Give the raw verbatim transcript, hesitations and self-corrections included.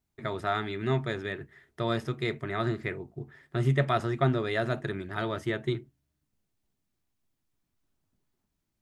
causaba a mí, no, pues ver todo esto que poníamos en Heroku. No sé si te pasó así cuando veías la terminal o así a ti.